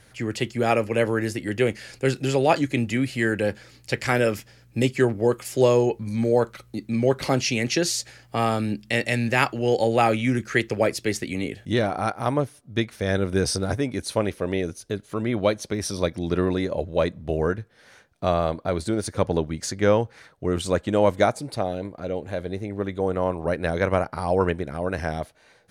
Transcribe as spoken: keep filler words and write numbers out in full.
you or take you out of whatever it is that you're doing. There's there's a lot you can do here to to kind of make your workflow more more conscientious, um, and, and that will allow you to create the white space that you need. Yeah, I, I'm a f- big fan of this, and I think it's funny for me. It's it, for me, white space is like literally a whiteboard. Um, I was doing this a couple of weeks ago where it was like, you know, I've got some time. I don't have anything really going on right now. I got about an hour, maybe an hour and a half.